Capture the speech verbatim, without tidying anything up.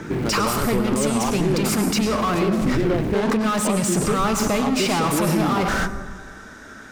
Tough pregnancies being different to your own. Organising a surprise baby shower for her I